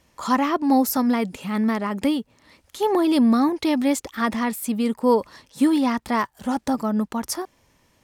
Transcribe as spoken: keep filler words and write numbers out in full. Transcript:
खराब मौसमलाई ध्यानमा राख्दै, के मैले माउन्ट एभरेस्ट आधार शिविरको यो यात्रा रद्द गर्नुपर्छ?